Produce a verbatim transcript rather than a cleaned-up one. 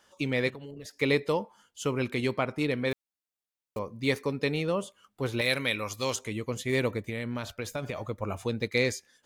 y me dé como un esqueleto sobre el que yo partir. En vez de diez contenidos, pues leerme los dos que yo considero que tienen más prestancia o que por la fuente que es